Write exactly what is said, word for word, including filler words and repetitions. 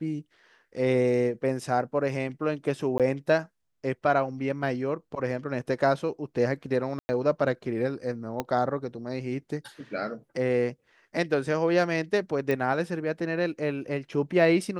Rappi, eh, pensar, por ejemplo, en que su venta es para un bien mayor. Por ejemplo, en este caso, ustedes adquirieron una deuda para adquirir el, el nuevo carro que tú me dijiste. Sí, claro. Eh, entonces, obviamente, pues de nada le servía tener el, el, el chupi ahí si no